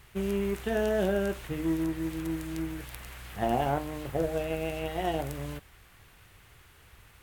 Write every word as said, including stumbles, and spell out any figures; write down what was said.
to and when